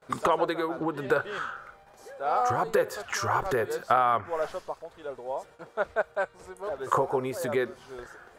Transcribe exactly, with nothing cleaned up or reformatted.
Comment des gars. Drop that, drop that. Um, Coco needs to get